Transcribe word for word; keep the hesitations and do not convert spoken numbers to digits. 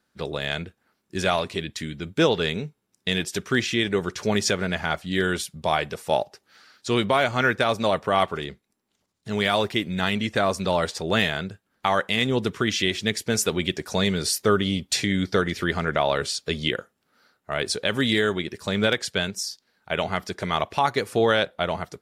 the land is allocated to the building, and it's depreciated over twenty-seven and a half years by default. So we buy a one hundred thousand dollars property and we allocate ninety thousand dollars to land. Our annual depreciation expense that we get to claim is thirty-two thousand dollars, thirty-three hundred dollars a year. All right. So every year we get to claim that expense. I don't have to come out of pocket for it. I don't have to